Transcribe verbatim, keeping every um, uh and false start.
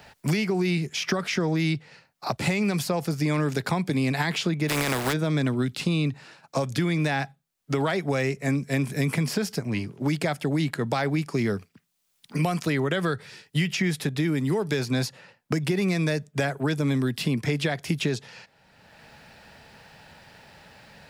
legally, structurally, uh, paying themselves as the owner of the company and actually getting in a rhythm and a routine of doing that the right way and, and, and consistently, week after week or bi-weekly or monthly or whatever you choose to do in your business, but getting in that, that rhithm and routine. Pajak teaches